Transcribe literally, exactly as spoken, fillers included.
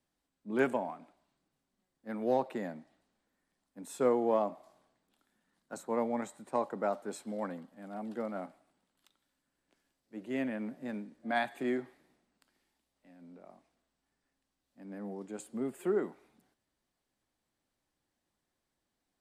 live on and walk in. And so uh, that's what I want us to talk about this morning. And I'm going to begin in, in Matthew, and uh, and then we'll just move through.